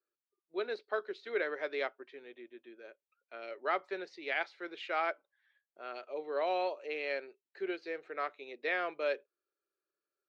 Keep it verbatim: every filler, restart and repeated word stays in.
when has Parker Stewart ever had the opportunity to do that? Uh, Rob Phinisee asked for the shot uh, overall, and kudos to him for knocking it down, but